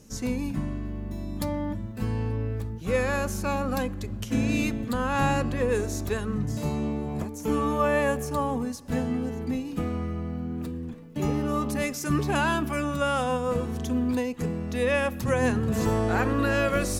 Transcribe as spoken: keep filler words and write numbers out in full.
See, yes, I like to keep my distance. That's the way it's always been with me. It'll take some time for love to make a difference. I never